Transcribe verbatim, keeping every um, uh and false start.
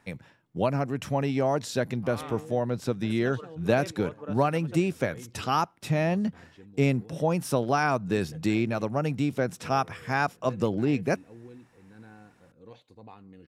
one hundred twenty yards, second best performance of the year. That's good. Running defense, top ten in points allowed this D. Now, the running defense, top half of the league. That